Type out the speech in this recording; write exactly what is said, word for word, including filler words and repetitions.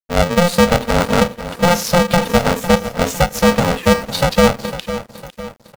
deux cent quatre-vingt-un, trois cent quatre-vingt-seize et sept cent quarante-huit.